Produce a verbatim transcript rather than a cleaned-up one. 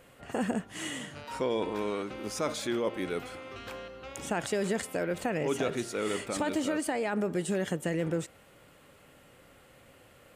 ხო, სახში ვაპირებ. სახში ოჯახის წევრებთან ერთად. ოჯახის წევრებთან ერთად. სხვათა შორის აი ამბობენ ჩვენ ხა ძალიან ბევრს